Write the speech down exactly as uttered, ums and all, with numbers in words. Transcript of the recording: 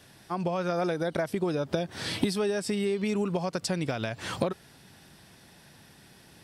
हम बहुत ज़्यादा लगता है, ट्रैफिक हो जाता है, इस वजह से ये भी रूल बहुत अच्छा निकाला है। और